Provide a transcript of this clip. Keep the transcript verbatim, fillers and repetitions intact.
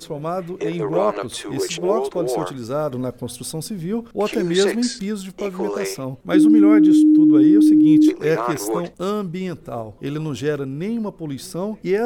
transformado em blocos. Esses blocos podem ser utilizados na construção civil ou até mesmo em pisos de pavimentação. Mas o melhor disso tudo aí é o seguinte, é a questão ambiental. Ele não gera nenhuma poluição e é